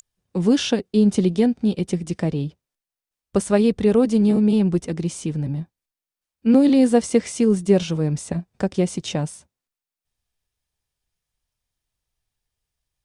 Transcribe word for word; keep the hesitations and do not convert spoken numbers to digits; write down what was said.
Выше и интеллигентнее этих дикарей. По своей природе не умеем быть агрессивными. Ну или изо всех сил сдерживаемся, как я сейчас.